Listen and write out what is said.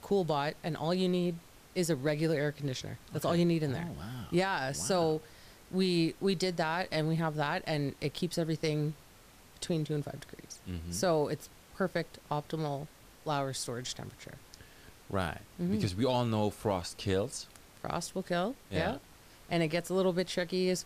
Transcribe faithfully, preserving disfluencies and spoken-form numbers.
cool bot, and all you need is a regular air conditioner. That's okay. all you need in there. Oh, wow. Yeah. Wow. So we we did that, and we have that, and it keeps everything between two and five degrees. Mm-hmm. So it's perfect, optimal flower storage temperature. Right. Mm-hmm. Because we all know frost kills. Frost will kill. Yeah. yeah. And it gets a little bit tricky,